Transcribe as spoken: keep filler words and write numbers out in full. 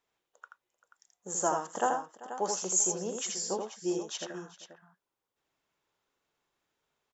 Завтра после семи часов вечера.